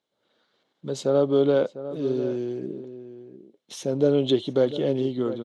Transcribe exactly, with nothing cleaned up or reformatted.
Mesela böyle, eee, senden önceki belki en iyi gördüğün